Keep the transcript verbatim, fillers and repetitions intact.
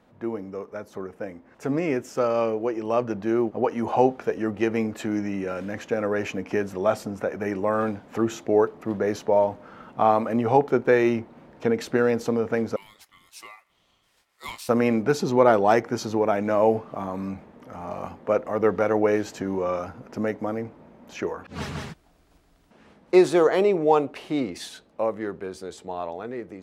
doing th that sort of thing. To me, it's uh, what you love to do, what you hope that you're giving to the uh, next generation of kids, the lessons that they learn through sport, through baseball, um, and you hope that they can experience some of the things that I mean, this is what I like, this is what I know, um, uh, but are there better ways to, uh, to make money? Sure. Is there any one piece of your business model, any of these